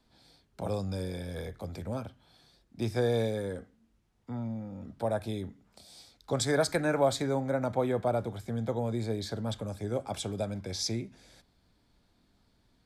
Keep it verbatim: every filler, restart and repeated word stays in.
por dónde continuar. Dice mmm, por aquí, ¿consideras que Nervo ha sido un gran apoyo para tu crecimiento como D J y ser más conocido? Absolutamente sí.